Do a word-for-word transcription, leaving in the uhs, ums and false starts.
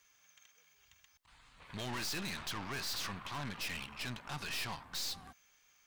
more resilient to risks from climate change and other shocks.